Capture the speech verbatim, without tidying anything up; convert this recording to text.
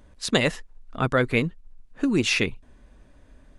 "Smith," I broke in, "who is she?"